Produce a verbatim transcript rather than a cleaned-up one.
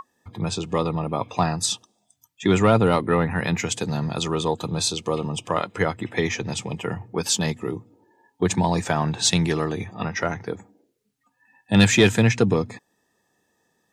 to Missus Brotherman about plants. She was rather outgrowing her interest in them as a result of Missus Brotherman's pre- preoccupation this winter with snake root, which Molly found singularly unattractive. And if she had finished a book,